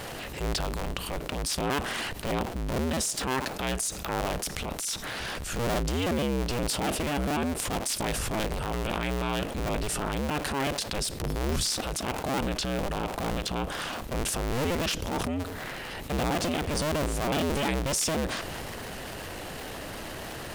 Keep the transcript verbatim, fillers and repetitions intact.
Hintergrund rückt, und zwar der Bundestag als Arbeitsplatz. Für diejenigen, die uns häufiger hören, vor zwei Folgen haben wir einmal über die Vereinbarkeit des Berufs als Abgeordnete oder Abgeordneter und Familie gesprochen. In der heutigen Episode wollen wir ein bisschen